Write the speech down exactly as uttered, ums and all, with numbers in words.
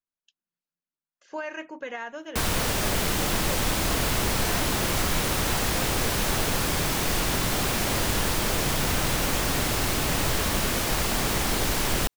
Fue recuperado de los